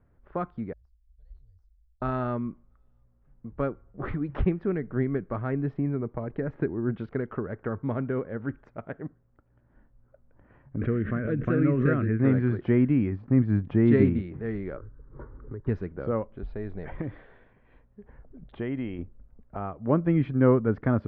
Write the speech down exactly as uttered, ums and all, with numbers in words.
Fuck you guys. Um, but we, we came to an agreement behind the scenes on the podcast that we were just going to correct Armando every time. Until we find, Until find those around. His name is J D. His name is J D. J D. There you go. McKissick, though. So, just say his name. J D. Uh, one thing you should know that's kind of